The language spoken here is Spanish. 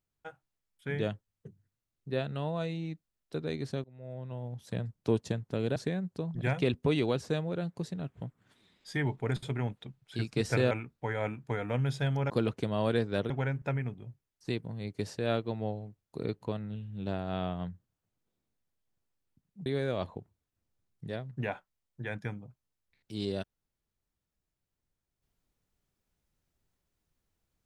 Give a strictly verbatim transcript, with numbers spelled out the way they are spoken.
Sí. Ya, ya, no, ahí trata de que sea como unos ciento ochenta grados, ciento. Es ¿Ya? que el pollo igual se demora en cocinar, po. Sí, pues por eso pregunto. Si Y que este sea al- pollo al, pollo al horno y se demora con los quemadores de arriba. cuarenta minutos. Sí, pues, y que sea como eh, con la arriba y de abajo, ¿ya? Ya, ya entiendo. Y